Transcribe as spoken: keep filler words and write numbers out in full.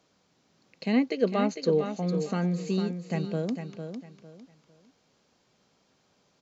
Can I take a bus to Hong San See Temple?